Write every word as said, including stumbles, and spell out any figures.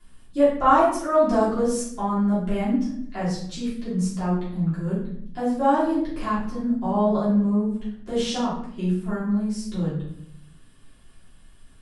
Yet bides Earl Douglas on the bent, as chieftain stout and good, as valiant captain all unmoved, the shock he firmly stood.